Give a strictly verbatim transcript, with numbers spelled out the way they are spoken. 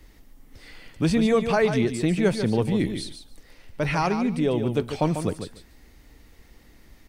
Listening to you and Paigey, it seems you have similar views. But how do you deal with the conflict?